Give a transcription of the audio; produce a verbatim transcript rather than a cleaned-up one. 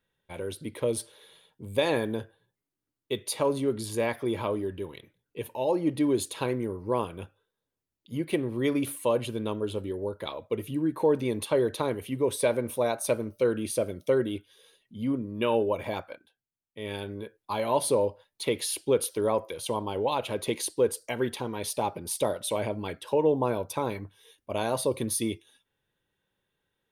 matters because then it tells you exactly how you're doing. If all you do is time your run, you can really fudge the numbers of your workout. But if you record the entire time, if you go seven flat, seven thirty, seven thirty, you know what happened. And I also take splits throughout this. So on my watch, I take splits every time I stop and start. So I have my total mile time, but I also can see